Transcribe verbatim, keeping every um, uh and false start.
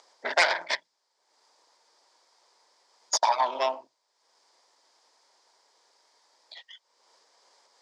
سبحان الله.